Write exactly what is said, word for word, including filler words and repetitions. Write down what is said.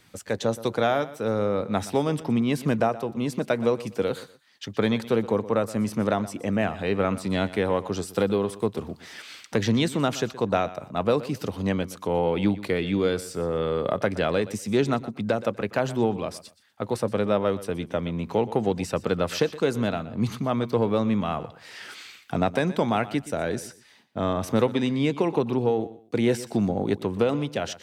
Častokrát na Slovensku my nie sme, dáto, nie sme tak veľký trh, však pre niektoré korporácie my sme v rámci E M E A, hej, v rámci nejakého akože stredoeurópskeho trhu. Takže nie sú na všetko dáta. Na veľkých trhoch Nemecko, U K, U S a tak ďalej, ty si vieš nakúpiť dáta pre každú oblasť. Ako sa predávajú C vitamíny, koľko vody sa predá, všetko je zmerané. My tu máme toho veľmi málo. A na tento market size uh, sme robili niekoľko druhov prieskumov. Je to veľmi ťažké.